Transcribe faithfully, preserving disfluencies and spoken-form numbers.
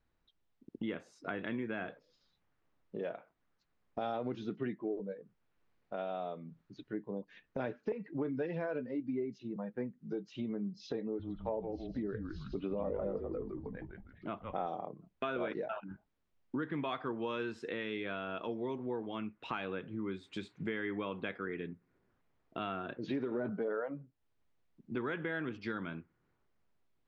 Yes, I, I knew that. Yes. Yeah. Um, which is a pretty cool name. Um, it's a pretty cool name. And I think when they had an A B A team, I think the team in Saint Louis was called Spirits, which is our another cool name. Oh. Um, By the way, yeah. Um, Rickenbacker was a uh, a World War One pilot who was just very well decorated. Uh, is he the Red Baron? The Red Baron was German.